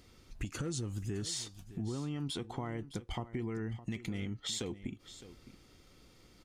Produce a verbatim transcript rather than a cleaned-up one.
Because of this, Williams acquired the popular nickname Soapy.